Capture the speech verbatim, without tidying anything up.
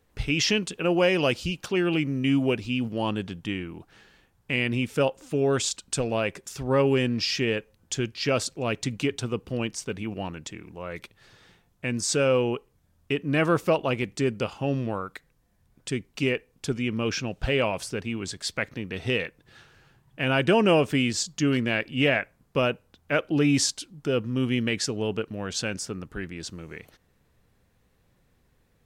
patient in a way. Like, he clearly knew what he wanted to do, and he felt forced to like throw in shit to just like to get to the points that he wanted to, like, and so it never felt like it did the homework to get to the emotional payoffs that he was expecting to hit. And I don't know if he's doing that yet, but at least the movie makes a little bit more sense than the previous movie.